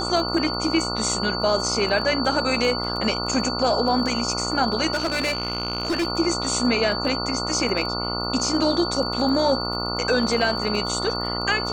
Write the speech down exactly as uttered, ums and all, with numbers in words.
daha kolektivist düşünür bazı şeylerde. Hani daha böyle hani çocukla olan da ilişkisinden dolayı daha böyle kolektivist düşünmeyi, yani kolektivist de şey demek, içinde olduğu toplumu öncelendirmeyi düşünür. Erkin